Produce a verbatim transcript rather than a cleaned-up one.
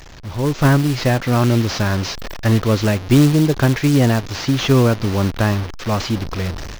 The whole family sat around on the sands, and it was like being in the country and at the seashore at the one time, Flossie declared.